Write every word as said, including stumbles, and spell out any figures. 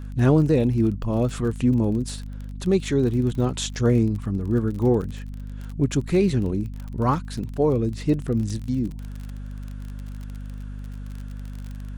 Now and then he would pause for a few moments to make sure that he was not straying from the river gorge, which occasionally rocks and foliage hid from his view.